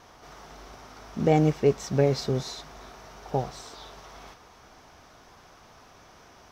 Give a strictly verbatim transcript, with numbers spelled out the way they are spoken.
benefits versus cost.